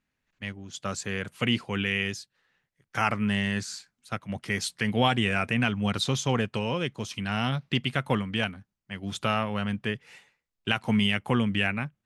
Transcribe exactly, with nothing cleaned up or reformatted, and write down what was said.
Me gusta hacer frijoles, carnes, o sea, como que es- tengo variedad en almuerzos, sobre todo de cocina típica colombiana. Me gusta, obviamente, la comida colombiana.